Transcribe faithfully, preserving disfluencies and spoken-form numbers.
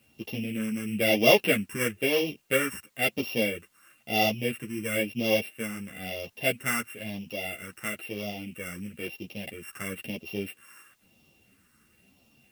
Tuning in, and uh, welcome to our very first episode. Uh, most of you guys know us from uh, TED Talks and uh, our talks around uh, university campus, college campuses.